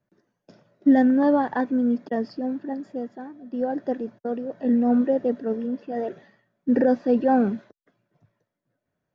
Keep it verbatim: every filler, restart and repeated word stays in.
La nueva administración francesa dio al territorio el nombre de Provincia del Rosellón.